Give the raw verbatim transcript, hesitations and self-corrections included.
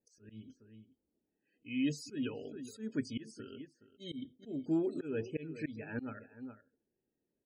此意。于四有虽不及此，亦不孤乐天之言耳。